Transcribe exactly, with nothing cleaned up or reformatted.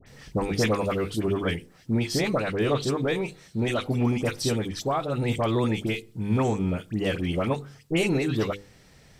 non mi sembra che abbiano problemi. Mi sembra che abbiano grossi problemi nella comunicazione di squadra, nei palloni che non gli arrivano e nel giocare.